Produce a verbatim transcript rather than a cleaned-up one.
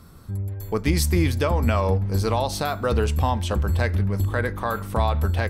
What these thieves don't know is that all Sapp Brothers pumps are protected with credit card fraud protection